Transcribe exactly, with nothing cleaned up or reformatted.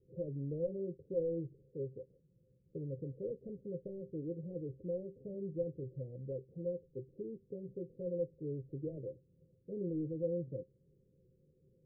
called normal closed circuit. So when the control comes from the factory, it has a small chrome jumper tab that connects the two sensor terminal screws together in these arrangements.